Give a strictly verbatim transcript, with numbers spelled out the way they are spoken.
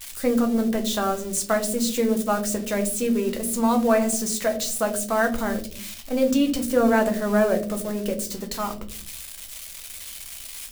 crinkled in the pit shells and sparsely strewn with locks of dry seaweed, a small boy has to stretch his legs far apart, and indeed to feel rather heroic before he gets to the top.